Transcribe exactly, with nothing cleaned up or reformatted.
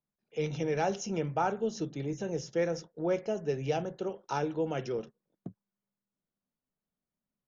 En general, sin embargo, se utilizan esferas huecas de diámetro algo mayor.